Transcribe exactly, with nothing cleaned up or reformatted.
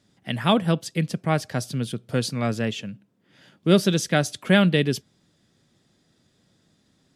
and how it helps enterprise customers with personalization. We also discussed Crayon Data's